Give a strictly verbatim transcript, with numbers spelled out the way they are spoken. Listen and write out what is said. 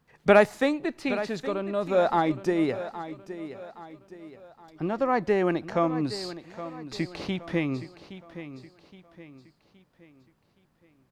But I think the teacher's got another idea. Another idea when it comes to keeping